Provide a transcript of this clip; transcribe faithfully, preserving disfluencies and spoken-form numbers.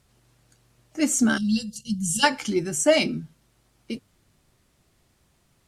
This man looked exactly the same.